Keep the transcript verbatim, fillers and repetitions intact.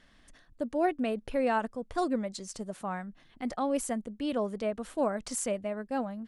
The board made periodical pilgrimages to the farm, and always sent the beadle the day before to say they were going.